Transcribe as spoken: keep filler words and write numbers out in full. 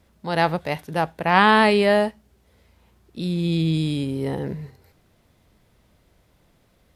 morava perto da praia e